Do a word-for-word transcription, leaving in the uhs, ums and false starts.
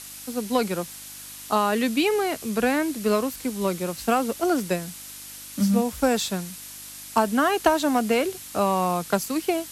блогеров. А, любимый бренд белорусских блогеров. Сразу эл эс ди. Угу. Slow Fashion. Одна и та же модель э, косухи